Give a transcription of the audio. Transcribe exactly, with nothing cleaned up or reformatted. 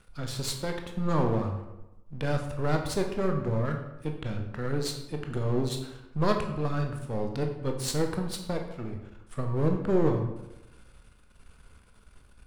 I suspect no one. Death raps at your door, it enters, it goes, not blindfolded, but circumspectly, from room to room.